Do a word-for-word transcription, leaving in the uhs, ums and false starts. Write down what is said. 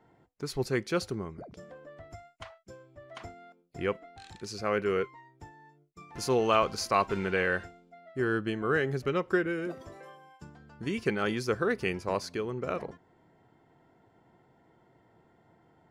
This will take just a moment. Yep, this is how I do it. This will allow it to stop in midair. Your Beamerang has been upgraded. V can now use the Hurricane Toss skill in battle.